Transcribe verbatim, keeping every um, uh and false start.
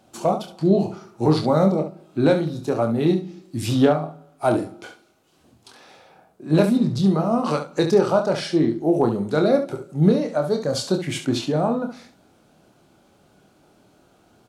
Euphrate pour rejoindre la Méditerranée via Alep. La ville d'Imar était rattachée au royaume d'Alep, mais avec un statut spécial